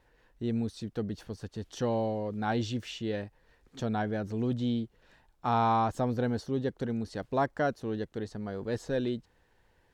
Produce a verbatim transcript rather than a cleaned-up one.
je, musí to byť v podstate čo najživšie, čo najviac ľudí. A samozrejme sú ľudia, ktorí musia plakať, sú ľudia, ktorí sa majú veseliť.